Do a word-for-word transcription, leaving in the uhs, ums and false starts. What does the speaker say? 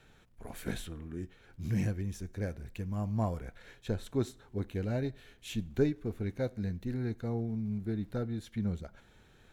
Profesorului nu i-a venit să creadă, chema Maurer și a scos ochelarii și dă-i pe frecat lentilele ca un veritabil Spinoza.